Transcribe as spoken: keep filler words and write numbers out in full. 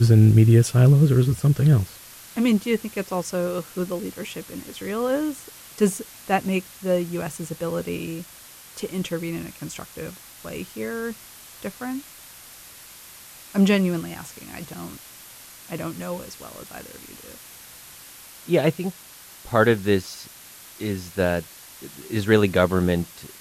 in media silos, or is it something else? I mean, do you think it's also who the leadership in Israel is? Does that make the U S's ability to intervene in a constructive way here different? I'm genuinely asking. I don't I don't know as well as either of you do. Yeah, I think part of this is that the Israeli government